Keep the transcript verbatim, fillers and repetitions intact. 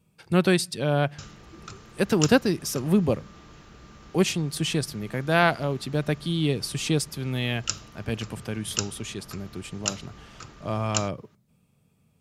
Ну, то есть, э, это вот это выбор очень существенный. Когда э, у тебя такие существенные, опять же, повторюсь, слово «существенное», это очень важно, э,